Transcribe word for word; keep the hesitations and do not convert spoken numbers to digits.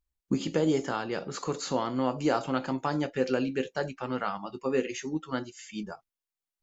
Wikipedia Italia lo scorso anno ha avviato una campagna per la libertà di panorama dopo aver ricevuto una diffida.